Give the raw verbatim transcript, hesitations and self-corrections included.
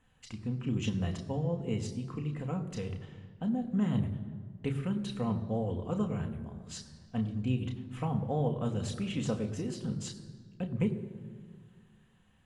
the conclusion that all is equally corrupted, and that man, different from all other animals, and indeed from all other species of existence, admit